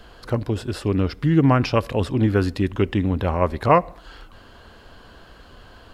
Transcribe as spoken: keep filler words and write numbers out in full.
Campus ist so eine Spielgemeinschaft aus Universität Göttingen und der H W K.